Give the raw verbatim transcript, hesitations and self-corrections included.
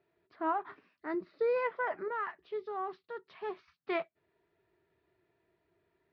and see if it matches our statistics.